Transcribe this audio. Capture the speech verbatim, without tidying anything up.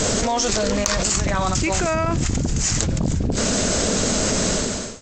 Може да не е загоряла напълно. Тика!